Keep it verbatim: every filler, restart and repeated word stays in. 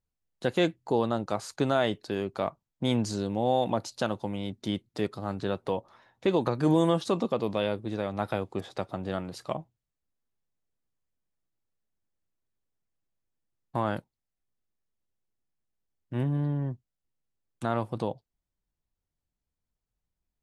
じゃあ結構なんか少ないというか、人数も、まあちっちゃなコミュニティっていうか感じだと、結構学部の人とかと大学時代は仲良くしてた感じなんですか？はい。うーん、なるほど。